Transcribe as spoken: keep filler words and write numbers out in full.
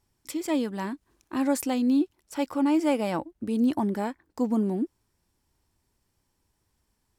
थि जायोब्ला, आर'जलाइनि सायख'नाय जायगायाव बेनि अनगा गुबुन मुं